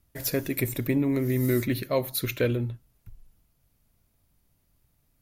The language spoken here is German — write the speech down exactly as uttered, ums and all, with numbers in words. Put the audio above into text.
gleichzeitige Verbindungen wie möglich aufzustellen.